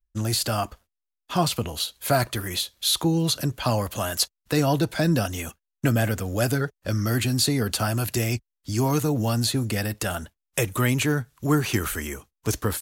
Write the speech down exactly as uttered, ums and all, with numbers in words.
stop. Hospitals, factories, schools, and power plants, they all depend on you. No matter the weather, emergency, or time of day, you're the ones who get it done. At Grainger, we're here for you with professional